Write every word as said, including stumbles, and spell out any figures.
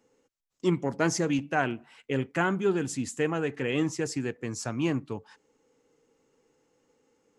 importancia vital el cambio del sistema de creencias y de pensamiento